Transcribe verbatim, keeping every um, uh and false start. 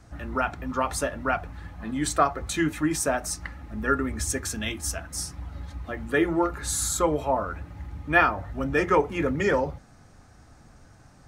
and rep and drop set and rep, and you stop at two, three sets, and they're doing six and eight sets. Like, they work so hard. Now, when they go eat a meal,